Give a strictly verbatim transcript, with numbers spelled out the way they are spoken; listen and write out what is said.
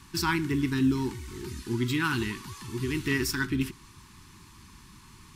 design del livello originale. Ovviamente sarà più difficile